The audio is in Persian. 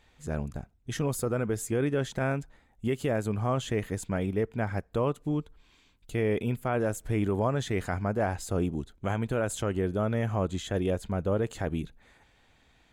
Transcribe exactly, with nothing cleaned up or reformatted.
گذروندن. ایشون استادان بسیاری داشتند. یکی از اونها شیخ اسماعیل ابن حداد بود که این فرد از پیروان شیخ احمد احصایی بود و همینطور از شاگردان حاجی شریعت مدار کبیر.